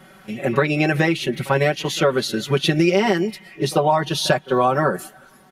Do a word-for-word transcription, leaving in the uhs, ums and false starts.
and bringing innovation to financial services, which in the end is the largest sector on earth.